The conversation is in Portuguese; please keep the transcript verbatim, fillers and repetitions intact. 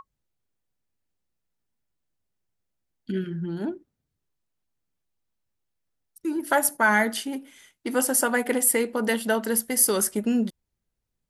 Uhum. Sim, faz parte. E você só vai crescer e poder ajudar outras pessoas que um